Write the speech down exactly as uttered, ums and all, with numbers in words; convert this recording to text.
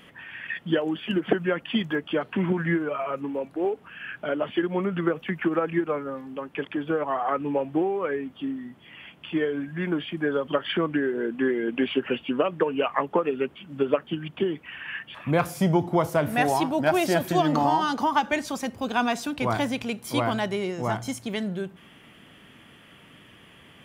Il y a aussi le Febia Kid qui a toujours lieu à Numambo. Euh, la cérémonie d'ouverture qui aura lieu dans, dans quelques heures à, à Numambo et qui, qui est l'une aussi des attractions de, de, de ce festival. Donc il y a encore des, des activités. Merci beaucoup à Salfo. Merci beaucoup hein. Merci et surtout un grand, un grand rappel sur cette programmation qui est ouais. très éclectique. Ouais. On a des ouais. artistes qui viennent de